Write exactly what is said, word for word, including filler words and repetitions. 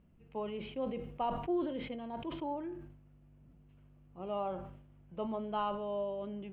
Por això de pa pudre se n'ha anat sul, allora domandavo